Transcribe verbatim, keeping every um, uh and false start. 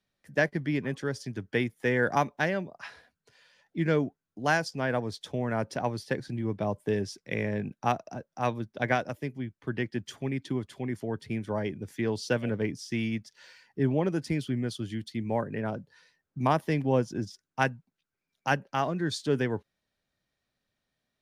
that could be an interesting debate there. I'm, I am, you know, last night I was torn. I, t- I was texting you about this, and I, I, I was, I got, I think we predicted twenty-two of twenty-four teams right in the field, seven of eight seeds. And one of the teams we missed was U T Martin. And I, my thing was, is I, I, I understood they were